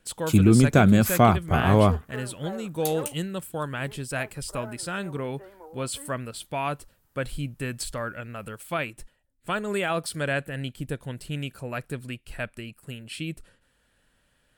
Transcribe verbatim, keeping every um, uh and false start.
kìlómítà mẹ́fà per hour. And his only goal in the four matches at Castel di Sangro was from the spot, but he did start another fight. Finally, Alex Meret and Nikita Contini collectively kept a clean sheet.